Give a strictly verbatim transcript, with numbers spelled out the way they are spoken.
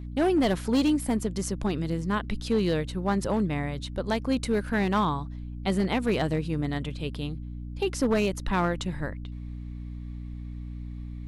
Knowing that a fleeting sense of disappointment is not peculiar to one's own marriage, but likely to occur in all, as in every other human undertaking, takes away its power to hurt.